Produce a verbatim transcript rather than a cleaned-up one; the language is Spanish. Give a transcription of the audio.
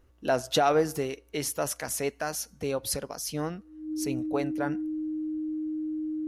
Las llaves de estas casetas de observación se encuentran